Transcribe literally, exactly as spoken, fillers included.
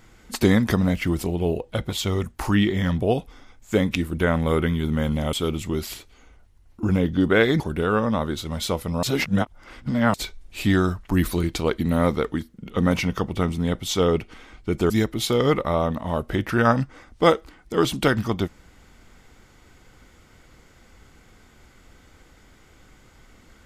It's Dan coming at you with a little episode preamble. Thank you for downloading. You're the Man Now. Episode is with Rene Goubet, Cordero, and obviously myself and Ross. Now, here briefly to let you know that we I mentioned a couple times in the episode that there's the episode on our Patreon, but there was some technical difficulties.